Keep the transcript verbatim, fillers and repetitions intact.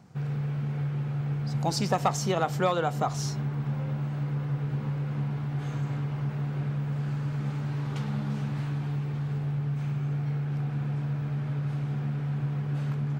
Ça consiste à farcir la fleur de la farce.